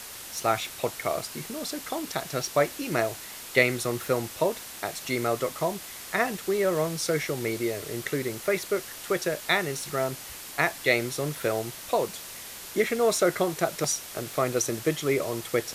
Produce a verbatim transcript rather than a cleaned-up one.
slash podcast. You can also contact us by email, gamesonfilmpod at gmail dot com, and we are on social media, including Facebook, Twitter, and Instagram at gamesonfilmpod. You can also contact us and find us individually on Twitter